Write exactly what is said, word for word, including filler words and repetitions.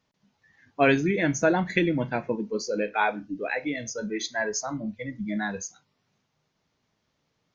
آرزوی امسالم خیلی متفاوت با سال قبل بود و اگه امسال بهش نرسم ممکنه دیگه نرسم.